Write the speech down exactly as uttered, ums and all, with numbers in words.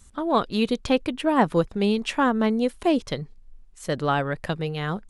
"I want you to take a drive with me and try my new phaeton," said Lyra, coming out.